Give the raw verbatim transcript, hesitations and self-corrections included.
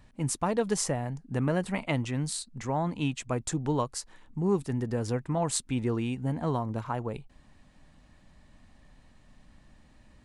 In spite of the sand, the military engines, drawn each by two bullocks, moved in the desert more speedily than along the highway.